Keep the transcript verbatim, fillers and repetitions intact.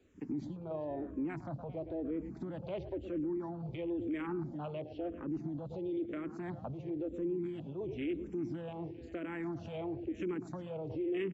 Myślimy o miastach powiatowych, które też potrzebują wielu zmian na lepsze, abyśmy docenili pracę, abyśmy docenili ludzi, którzy starają się utrzymać swoje rodziny.